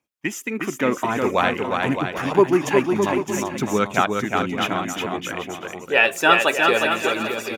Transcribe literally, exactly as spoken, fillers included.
This thing could go either way, and it would probably take months to work out who the new champion will be. Yeah, it sounds like